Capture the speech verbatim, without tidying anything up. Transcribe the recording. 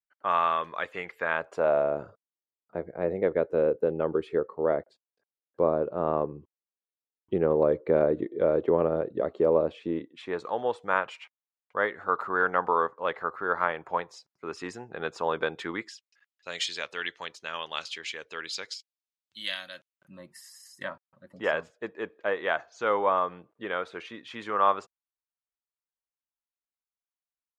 Um, I think that uh, I, I think I've got the the numbers here correct, but um, you know, like uh, uh, Joanna Yakiela, she she has almost matched, right, her career number of like her career high in points for the season, and it's only been two weeks. So I think she's got thirty points now, and last year she had thirty-six. Yeah, that makes yeah. I think yeah, so. it it uh, yeah. So um, you know, so she she's doing obviously.